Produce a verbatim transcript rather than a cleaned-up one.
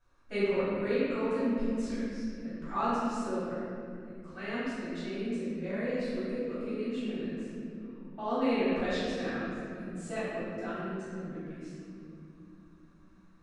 They bore great golden pincers, and prods of silver, and clamps and chains and various wicked looking instruments, all made of precious stones and set with diamonds and rubies.